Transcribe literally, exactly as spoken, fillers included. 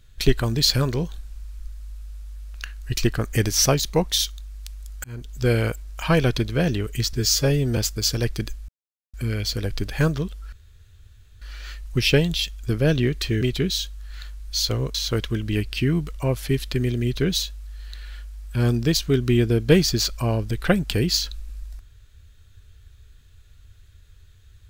click on this handle, we click on Edit Size box, and the highlighted value is the same as the selected uh, selected handle. We change the value to meters, so so it will be a cube of fifty millimeters, and this will be the basis of the crankcase.